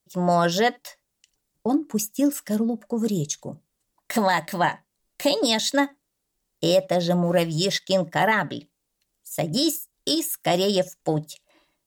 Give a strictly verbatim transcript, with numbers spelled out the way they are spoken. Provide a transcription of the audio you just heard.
Может...» Он пустил скорлупку в речку. «Ква-ква! Конечно! Это же муравьишкин корабль! Садись и скорее в путь!